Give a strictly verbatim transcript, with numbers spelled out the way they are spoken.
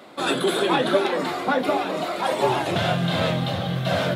High five! High five!